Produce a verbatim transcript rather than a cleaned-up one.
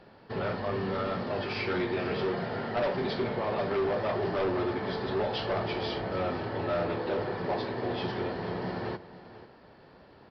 I'll, uh, I'll just show you the end result. I don't think it's going to come out that very well, that will very well because there's a lot of scratches um, on there and the plastic polish is going to